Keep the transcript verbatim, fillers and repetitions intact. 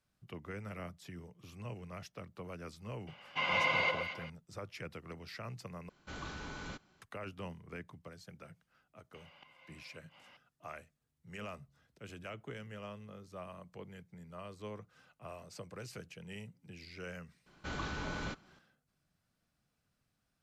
tú generáciu znovu naštartovať a znovu naštartovať ten začiatok, lebo šanca na no... v každom veku presne tak, ako píše aj Milan. Takže ďakujem, Milan, za podnetný názor a som presvedčený, že